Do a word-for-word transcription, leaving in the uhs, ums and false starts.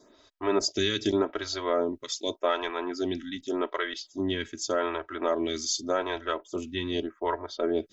Мы настоятельно призываем посла Танина незамедлительно провести неофициальное пленарное заседание для обсуждения реформы Совета.